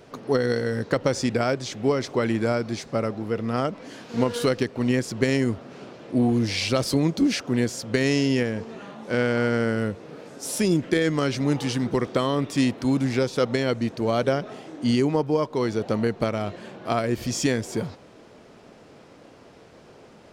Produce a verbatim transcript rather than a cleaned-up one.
capacidades, boas qualidades para governar, uma pessoa que conhece bem os assuntos, conhece bem, é, é, sim, temas muito importantes e tudo, já está bem habituada e é uma boa coisa também para a eficiência.